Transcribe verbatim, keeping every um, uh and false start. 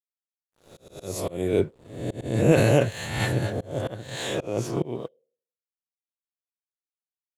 That's funny that. That's cool.